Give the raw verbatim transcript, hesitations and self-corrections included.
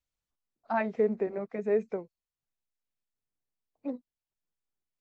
Ay, gente, no, ¿qué es esto?